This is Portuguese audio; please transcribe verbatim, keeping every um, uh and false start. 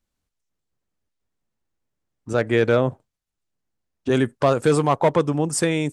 Zagueirão. Ele pa- fez uma Copa do Mundo sem